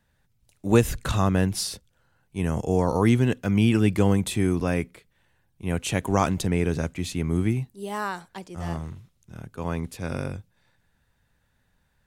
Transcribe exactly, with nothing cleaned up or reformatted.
with comments, you know, or or even immediately going to like, you know, check Rotten Tomatoes after you see a movie. Yeah, I do that. Um, uh, going to